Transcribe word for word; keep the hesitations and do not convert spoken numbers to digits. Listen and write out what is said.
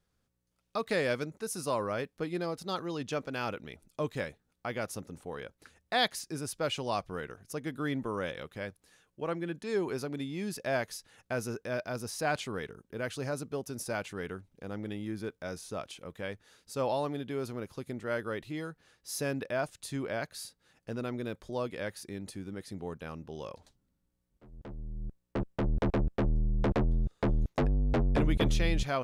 Okay, Evan, this is all right, but you know, it's not really jumping out at me. Okay, I got something for you. X is a special operator. It's like a green beret, okay? What I'm going to do is I'm going to use X as a, as a saturator. It actually has a built-in saturator, and I'm going to use it as such, okay? So all I'm going to do is I'm going to click and drag right here, send F to X, and then I'm going to plug X into the mixing board down below. And we can change how